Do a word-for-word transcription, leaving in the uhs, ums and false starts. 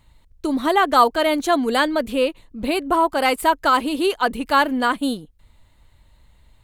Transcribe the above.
तुम्हाला गावकऱ्यांच्या मुलांमध्ये भेदभाव करायचा काहीही अधिकार नाही.